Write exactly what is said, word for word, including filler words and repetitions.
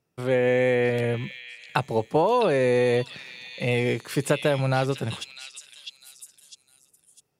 ואפרופו קפיצת האמונה הזאת, אני חושב